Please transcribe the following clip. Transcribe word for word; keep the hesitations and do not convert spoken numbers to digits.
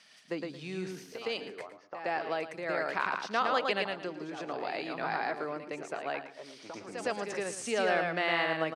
that you think that like they're a catch, not like in a delusional way, you know how everyone thinks that like someone's gonna steal their man and like